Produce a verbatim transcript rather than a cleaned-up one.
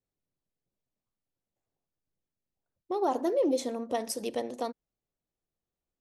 Ma guarda, a me invece non penso dipenda tanto.